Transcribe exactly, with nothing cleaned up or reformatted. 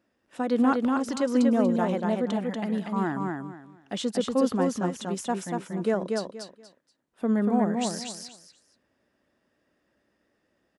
If I did not, I did not positively know that I had never done her any harm, harm, I should suppose, I should suppose myself to be suffering from guilt, guilt from remorse. From remorse.